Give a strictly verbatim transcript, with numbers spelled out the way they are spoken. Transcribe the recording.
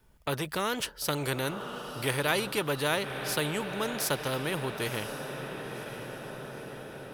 अधिकांश संघनन गहराई के बजाय संयुग्मन सतह में होते हैं।